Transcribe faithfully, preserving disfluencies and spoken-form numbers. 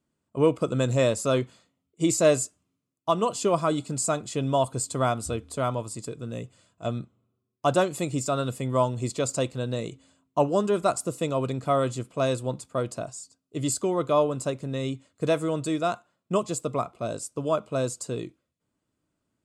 I will put them in here. So he says, I'm not sure how you can sanction Marcus Thuram. So Thuram obviously took the knee. Um, I don't think he's done anything wrong. He's just taken a knee. I wonder if that's the thing I would encourage if players want to protest. If you score a goal and take a knee, could everyone do that? Not just the black players, the white players too.